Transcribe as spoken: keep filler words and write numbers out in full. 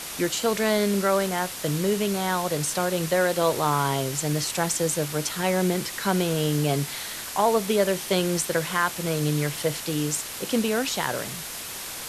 your children growing up and moving out and starting their adult lives, and the stresses of retirement coming and all of the other things that are happening in your fifties, it can be earth-shattering.